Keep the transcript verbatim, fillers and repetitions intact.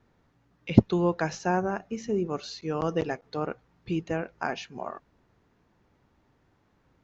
Estuvo casada y se divorció del actor Peter Ashmore.